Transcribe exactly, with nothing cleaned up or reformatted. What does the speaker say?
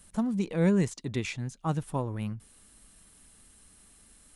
Some of the earliest editions are the following.